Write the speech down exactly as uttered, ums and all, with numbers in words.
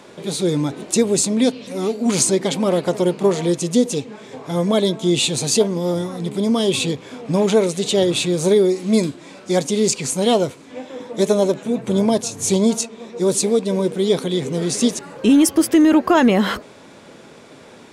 Описуемо. Те восемь лет ужаса и кошмара, которые прожили эти дети, маленькие еще, совсем не понимающие, но уже различающие взрывы мин и артиллерийских снарядов, это надо понимать, ценить. И вот сегодня мы приехали их навестить. И не с пустыми руками.